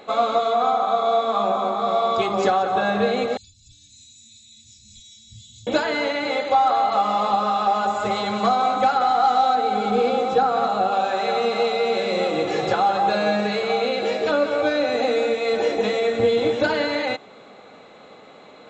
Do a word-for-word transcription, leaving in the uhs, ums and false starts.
कि चादर तैबा से मंगाई जाए, चादर अपने भी